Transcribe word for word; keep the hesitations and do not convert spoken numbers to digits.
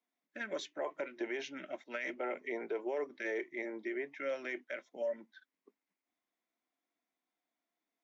There was proper division of labor in the work they individually performed.